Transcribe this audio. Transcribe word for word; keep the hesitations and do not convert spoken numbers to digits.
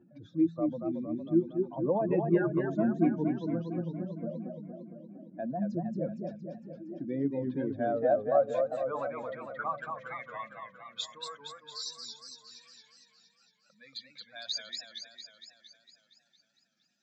to sleep too. Although I did hear from some people who seem and that's a gift to be able to have that much ability to concentrate on restored sleep. Amazing capacity.